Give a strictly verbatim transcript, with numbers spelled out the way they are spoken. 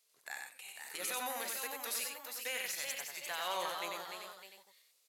Ja se on mun mielestä tosi perseestä pitää olla niin